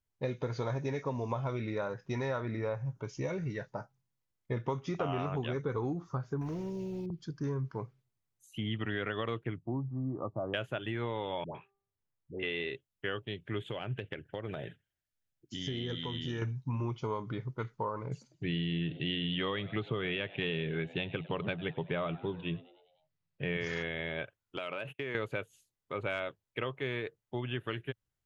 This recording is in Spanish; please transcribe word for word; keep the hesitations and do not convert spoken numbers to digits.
El personaje tiene como más habilidades, tiene habilidades especiales y ya está. El P U B G también lo Ah, ya. jugué, pero uff, hace mucho tiempo. Sí, pero yo recuerdo que el P U B G, o sea, había salido, eh, creo que incluso antes que el Fortnite. Sí, el P U B G Y, es mucho más viejo que el Fortnite. y, y yo incluso veía que decían que el Fortnite le copiaba al P U B G. Eh, la verdad es que, o sea, s- o sea, creo que P U B G fue el que